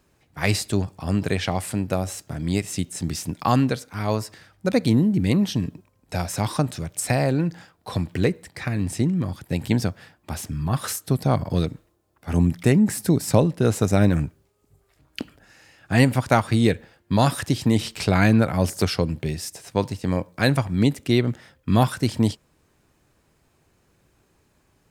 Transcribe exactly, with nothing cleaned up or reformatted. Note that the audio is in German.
Weißt du, andere schaffen das, bei mir sieht es ein bisschen anders aus. Und da beginnen die Menschen, da Sachen zu erzählen, komplett keinen Sinn macht. Denke ich immer so, was machst du da? Oder warum denkst du, sollte das so sein? Und einfach auch hier, mach dich nicht kleiner, als du schon bist. Das wollte ich dir mal einfach mitgeben. Mach dich nicht